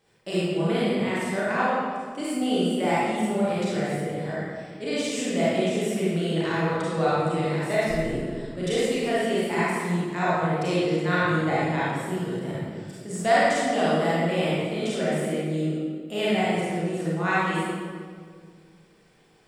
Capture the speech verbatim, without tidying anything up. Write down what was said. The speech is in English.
A woman asks her out. This means that he's more interested in her. It is true that interest can mean I want to go out with you and have sex with you, but just because he is asking you out on a date does not mean that you have to sleep with him. It's better to know that a man is interested in you and that is the reason why he's